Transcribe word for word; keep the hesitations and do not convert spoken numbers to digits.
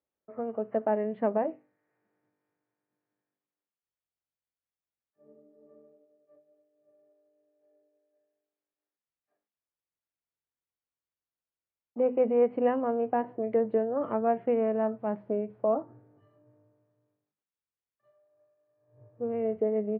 গ্রহণ করতে পারেন সবাই। ঢেকে দিয়েছিলাম আমি পাঁচ মিনিটের জন্য, আবার ফিরে এলাম পাঁচ মিনিট পর। নেড়ে চেড়ে